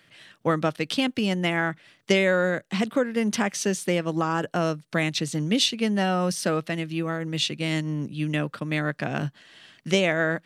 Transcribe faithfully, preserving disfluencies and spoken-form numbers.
Warren Buffett can't be in there. They're headquartered in Texas. They have a lot of branches in Michigan, though. So if any of you are in Michigan, you know Comerica there.